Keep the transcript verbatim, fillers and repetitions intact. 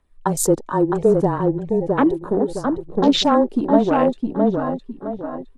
I said I would go down, and of course, I shall keep my word.